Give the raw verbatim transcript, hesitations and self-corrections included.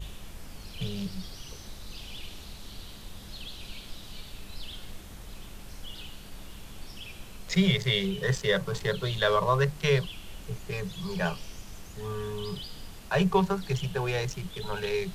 Eh, sí, sí, es cierto, es cierto. Y la verdad es que, es que mira, mm, hay cosas que sí te voy a decir que no le